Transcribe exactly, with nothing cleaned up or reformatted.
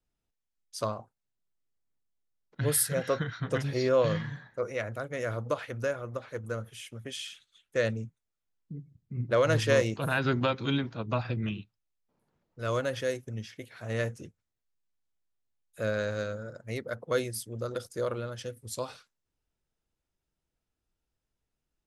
صعب. بص هي تض- ماشي. تضحيات. طب يعني انت عارف، يا هتضحي بده يا هتضحي بده، مفيش مفيش تاني. لو انا بالظبط، انا شايف عايزك بقى تقول لي انت هتضحي بمين. لو انا شايف ان شريك حياتي آه هيبقى كويس، وده الاختيار اللي انا شايفه صح،